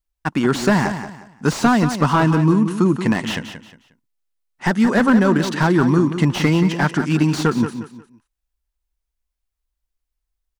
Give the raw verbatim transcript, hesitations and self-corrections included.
Happy or sad? The science behind the mood-food connection. Have you ever noticed how your mood can change after eating certain foods?